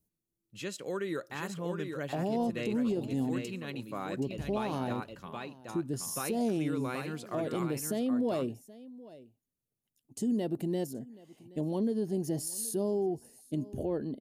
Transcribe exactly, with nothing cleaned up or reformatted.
Just order your at-home impression kit today for only fourteen ninety-five at byte dot com. To the same, clear liners are in the same way to Nebuchadnezzar. And one of the things that's so important